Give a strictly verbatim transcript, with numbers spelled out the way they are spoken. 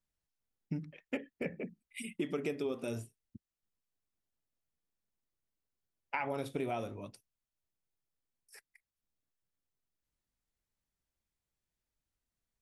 ¿Y por qué tú votas? Ah, bueno, es privado el voto.